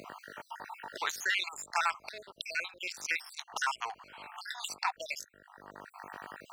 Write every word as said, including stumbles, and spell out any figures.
Você está com quem necessitado.